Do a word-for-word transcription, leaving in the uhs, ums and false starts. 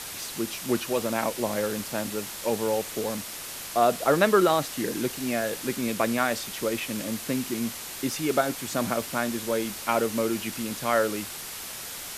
which which was an outlier in terms of overall form. Uh, I remember last year looking at looking at Bagnaya's situation and thinking, is he about to somehow find his way out of MotoGP entirely?